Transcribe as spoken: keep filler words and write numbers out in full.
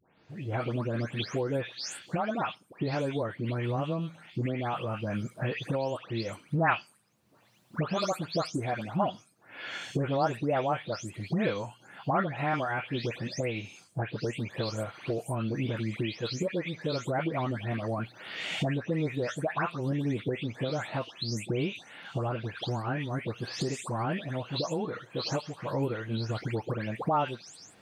You have them again, I mentioned before this. Try them out. See how they work. You may love them. You may not love them. It's all up to you. Now, let's talk about the stuff you have in the home. There's a lot of D I Y stuff you can do. Arm and Hammer actually gets an A, like the baking soda for, on the E W D. So if you get baking soda, grab the Arm and Hammer one. And the thing is that the alkalinity of baking soda helps negate a lot of this grime, right? This acidic grime, and also the odors. So it's helpful for odors, and there's a lot of people put it in closets.